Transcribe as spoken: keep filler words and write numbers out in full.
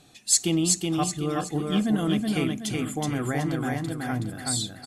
skinny, skinny popular, or even on a cape to perform a random act of kindness.